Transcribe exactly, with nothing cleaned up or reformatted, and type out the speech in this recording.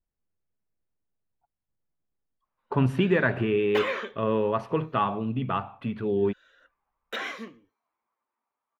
Considera che eh, ascoltavo un dibattito